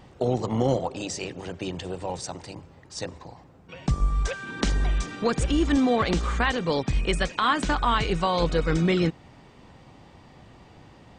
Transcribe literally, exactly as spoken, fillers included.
all the more easy it would have been to evolve something simple. What's even more incredible is that as the eye evolved over millions